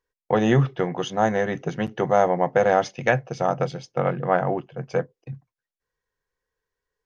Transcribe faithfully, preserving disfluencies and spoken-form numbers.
Oli juhtum, kus naine üritas mitu päeva oma perearsti kätte saada, sest tal oli vaja uut retsepti.